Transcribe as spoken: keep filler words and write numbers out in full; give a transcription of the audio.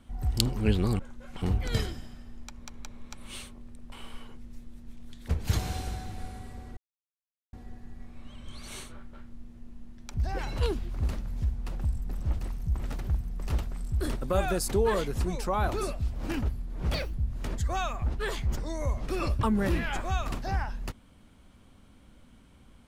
Oh, there's another. Oh. Above this door are the three trials. I'm ready.